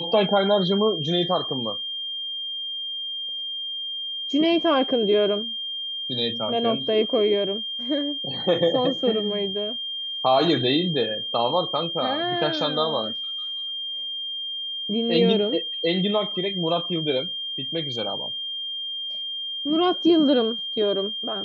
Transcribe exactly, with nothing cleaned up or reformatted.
Oktay Kaynarca mı, Cüneyt Arkın mı? Cüneyt Arkın diyorum. Cüneyt Ben Arkın. Oktay'ı koyuyorum. Son soru muydu? Hayır değil de. Daha var kanka. Birkaç tane daha Ha, var. Engin, dinliyorum. E- Engin Akyürek, Murat Yıldırım. Bitmek üzere ama. Murat Yıldırım diyorum ben.